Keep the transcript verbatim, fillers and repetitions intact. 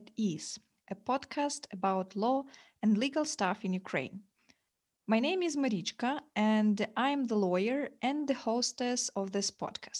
Ease, a podcast about law and legal stuff in Ukraine. My name is Marichka, and I'm the lawyer and the hostess of this podcast.